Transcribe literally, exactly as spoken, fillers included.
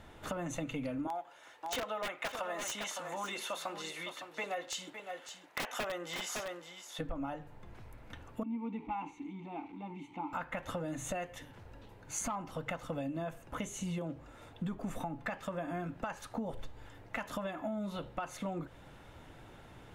quatre-vingt-cinq également. Tir de loin quatre-vingt-six, volée soixante-dix-huit, penalty quatre-vingt-dix, c'est pas mal. Au niveau des passes, il a la vista à quatre-vingt-sept, centre quatre-vingt-neuf, précision de coup franc quatre-vingt-un, passe courte quatre-vingt-onze, passe longue